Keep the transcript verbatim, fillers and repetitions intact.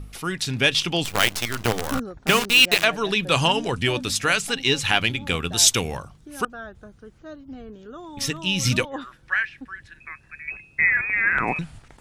fruits and vegetables right to your door. Don't need to ever leave the home or deal with the stress that is having to go to the store. Fr- Makes it easy to order fresh fruits and